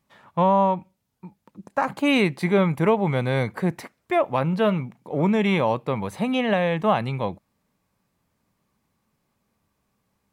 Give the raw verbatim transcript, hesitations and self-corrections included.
어, 딱히 지금 들어보면은 그 특별, 완전 오늘이 어떤 뭐 생일날도 아닌 거고.